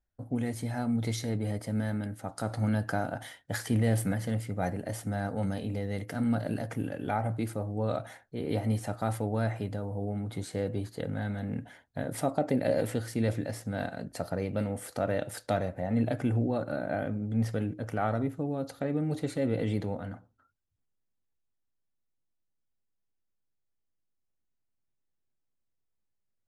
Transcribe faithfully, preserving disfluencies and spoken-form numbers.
مأكولاتها متشابهة تماما، فقط هناك اختلاف مثلا في بعض الأسماء وما إلى ذلك. أما الأكل العربي فهو يعني ثقافة واحدة وهو متشابه تماما، فقط الأ- في اختلاف الأسماء تقريبا، وفي طريقة في الطريقة. يعني الأكل هو آه، بالنسبة للأكل العربي فهو تقريبا متشابه أجده أنا.